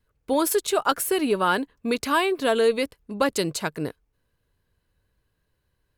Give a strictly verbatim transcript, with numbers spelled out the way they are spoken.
پونٛسہٕ چھُ اَکثر یِوان مِٹھاین رلٲوِتھ بَچن چھکنہٕ۔